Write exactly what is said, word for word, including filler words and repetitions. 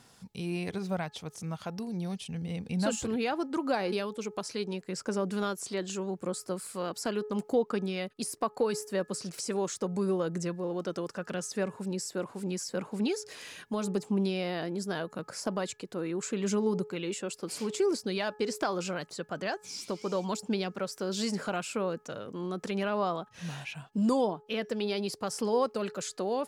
и разворачиваться на ходу не очень умеем. И Слушай, нам... ну я вот другая. Я вот уже последние, как я сказала, двенадцать лет живу просто в абсолютном коконе из спокойствия после всего, что было, где было вот это вот как раз сверху вниз, сверху вниз, сверху вниз. Может быть, мне, не знаю, как собачки, то и ушили желудок или еще что-то случилось, но я перестала жрать все подряд стопудово. Может, меня просто жизнь хорошо это натренировала. Маша. Но это меня не спасло только что.